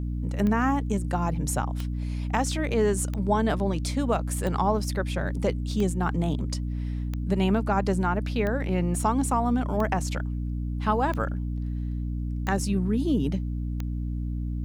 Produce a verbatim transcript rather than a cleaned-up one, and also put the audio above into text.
and that is God himself. Esther is one of only two books in all of Scripture that he is not named. The name of God does not appear in Song of Solomon or Esther. However, as you read